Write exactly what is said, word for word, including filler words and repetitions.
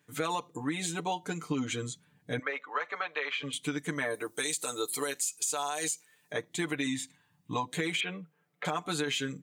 develop reasonable conclusions, and make recommendations to the commander based on the threat's size, activities, location, composition,